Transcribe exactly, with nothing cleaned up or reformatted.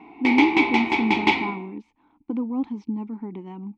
They may have been some dark hours, but the world has never heard of them.